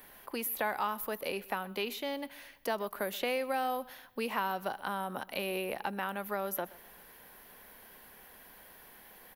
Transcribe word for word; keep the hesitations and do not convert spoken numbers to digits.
We start off with a foundation double crochet row. We have um, a amount of rows of